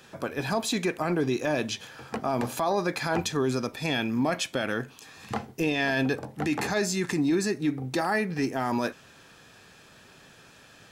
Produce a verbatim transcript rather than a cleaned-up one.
but it helps you get under the edge, um, follow the contours of the pan much better, and because you can use it, you guide the omelet